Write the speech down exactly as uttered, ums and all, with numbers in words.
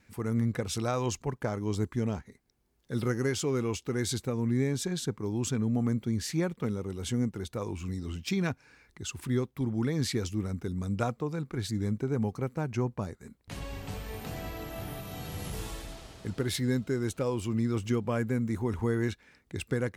fueron encarcelados por cargos de espionaje. El regreso de los tres estadounidenses se produce en un momento incierto en la relación entre Estados Unidos y China, que sufrió turbulencias durante el mandato del presidente demócrata Joe Biden. El presidente de Estados Unidos, Joe Biden, dijo el jueves que espera que